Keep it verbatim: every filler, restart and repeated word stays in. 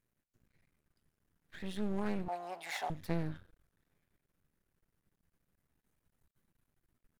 plus ou moins éloigné du chanteur.